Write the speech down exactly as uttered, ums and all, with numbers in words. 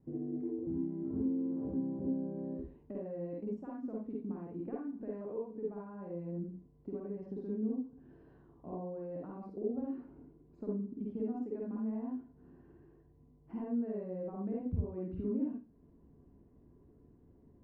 Øh, en sang, som fik mig i gang, da jeg var ung, det var, øh, det var den, jeg skal synge nu. Og øh, Anders Ova, som I kender sikkert mange af jer, han øh, var med på en pioner